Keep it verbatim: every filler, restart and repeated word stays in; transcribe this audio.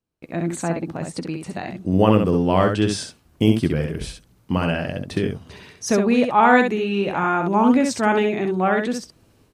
an exciting place to be today. One of the largest incubators, might I add, too. So we are the uh, longest running and largest